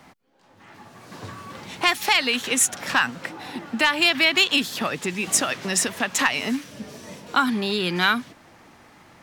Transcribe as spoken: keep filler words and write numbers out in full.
Herr Fellig ist krank. Daher werde ich heute die Zeugnisse verteilen. Ach nee, ne?